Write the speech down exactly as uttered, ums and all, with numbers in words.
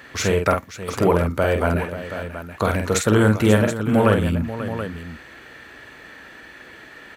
useita puolen päivän kahdentoista lyöntien molemmin.